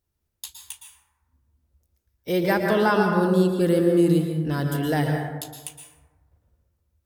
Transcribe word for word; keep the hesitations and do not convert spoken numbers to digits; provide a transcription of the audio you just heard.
Ị gatụla mbụ n'ikpere mmiri na Julaị?